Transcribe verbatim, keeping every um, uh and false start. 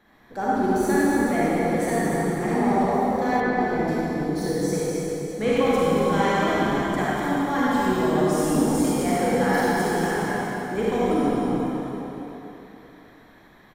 港鐵新豐病院嘅新聞喺網絡空間裏面傳信息，美國傳媒界當然集中關注俄羅斯目前嘅虛假消息產生，美國官員